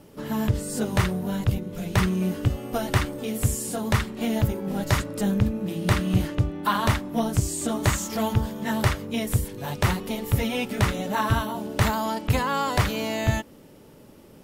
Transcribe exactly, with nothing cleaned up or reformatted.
So I can breathe, but it's so heavy what you done to me. I was so strong, now it's like I can't figure it out. How I got here.